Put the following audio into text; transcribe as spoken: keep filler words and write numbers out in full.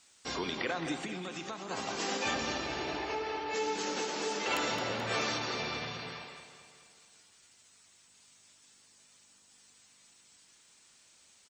con i grandi film di Panorama.